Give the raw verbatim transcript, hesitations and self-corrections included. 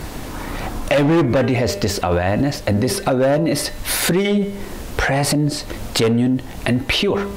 Everybody has this awareness, and this awareness is free, presence, genuine, and pure.